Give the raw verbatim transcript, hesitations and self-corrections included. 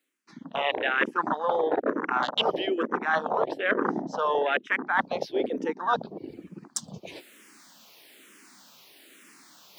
And uh, I filmed a little uh, interview with the guy who works there. So uh, check back next week and take a look.